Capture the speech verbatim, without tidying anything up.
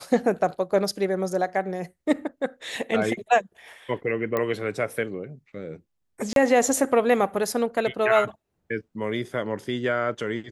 Tampoco nos privemos de la carne en Ahí, general. pues creo que todo lo que se le echa es cerdo, ¿eh? O sea, Ya, ya, ese es el problema, por eso nunca lo he probado. es moriza, morcilla, chorizo,